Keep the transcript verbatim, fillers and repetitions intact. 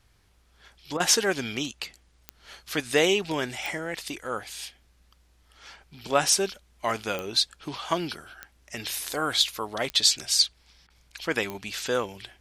Blessed are the meek, for they will inherit the earth. Blessed are those who hunger and thirst for righteousness, for they will be filled.